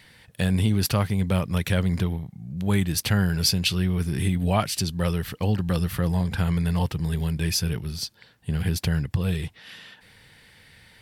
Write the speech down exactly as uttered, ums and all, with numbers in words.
And he was talking about like having to wait his turn. Essentially, with he watched his brother, older brother, for a long time, and then ultimately one day said it was, you know, his turn to play.